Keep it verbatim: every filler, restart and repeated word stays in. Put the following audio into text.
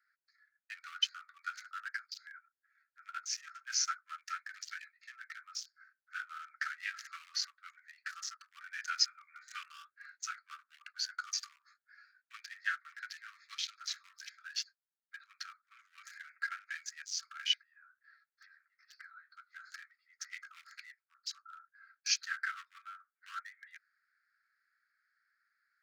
in Deutschland und dafür anerkannt zu werden. Wenn man Erzieherin ist, sagt man, danke, dass du dich um die Kinder kümmerst. Wenn man Karrierefrau ist und irgendwie krasser Koordinator ist in irgendeiner Firma, sagt man, oh, du bist ja krass drauf. Und in Japan könnte ich mir auch vorstellen, dass Frauen sich vielleicht mitunter unwohl fühlen können, wenn sie jetzt zum Beispiel ihre Männlichkeit und ihre Femininität aufgeben und so eine stärkere Rolle wahrnehmen.